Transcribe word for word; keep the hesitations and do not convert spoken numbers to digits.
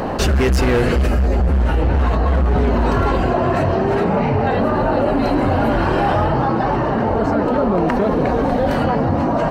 She gets here.